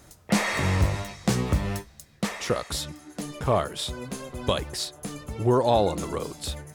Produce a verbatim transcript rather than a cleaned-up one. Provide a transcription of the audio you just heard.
Trucks, cars, bikes, we're all on the roads.